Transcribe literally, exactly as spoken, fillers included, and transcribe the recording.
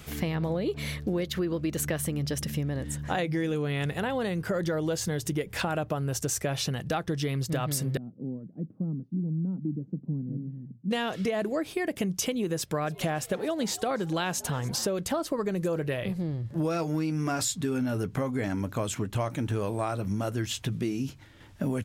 family, which we will be discussing in just a few minutes. I agree, Luann, and I want to encourage our listeners to get caught up on this discussion at d r james dobson dot org. I promise you will not be disappointed. Now, Dad, we're here to continue this broadcast that we only started last time, so tell us where we're going to go today. Mm-hmm. Well, we must do another program because we're talking to a lot of mothers-to-be, and we're